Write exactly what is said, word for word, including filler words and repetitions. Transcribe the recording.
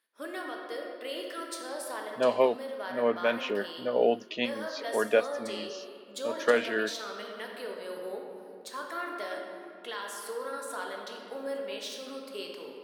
No hope, no adventure, no old kings or destinies, no treasure.